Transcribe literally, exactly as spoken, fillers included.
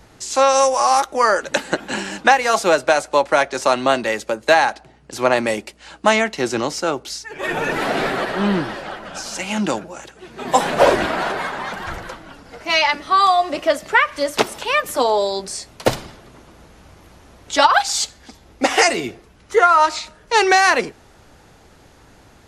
So awkward. Maddie also has basketball practice on Mondays, but that is when I make my artisanal soaps. Mmm, sandalwood. Oh. Okay, I'm home because practice was canceled. Josh? Maddie! Josh and Maddie!